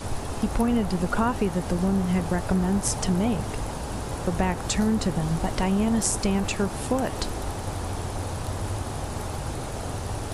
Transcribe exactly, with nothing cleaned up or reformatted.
He pointed to the coffee that the woman had recommenced to make. Her back turned to them, but Diana stamped her foot.